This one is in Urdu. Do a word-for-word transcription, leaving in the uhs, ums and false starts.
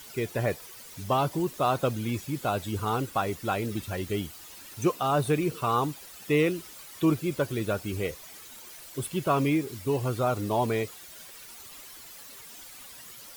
کے تحت باکو تا تبلیسی تا جیحان پائپ لائن بچھائی گئی جو آذری خام تیل ترکی تک لے جاتی ہے۔ اس کی تعمیر دو ہزار نو میں